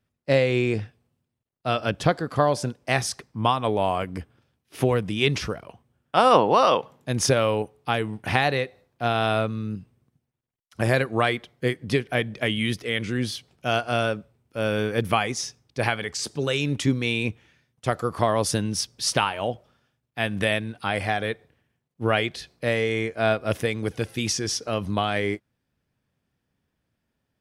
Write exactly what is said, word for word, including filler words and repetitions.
a a, a Tucker Carlson-esque monologue for the intro. Oh, whoa. And so I had it, um, I had it right. It did, I, I used Andrew's uh, uh, uh, advice to have it explain to me Tucker Carlson's style. And then I had it write a, uh, a thing with the thesis of my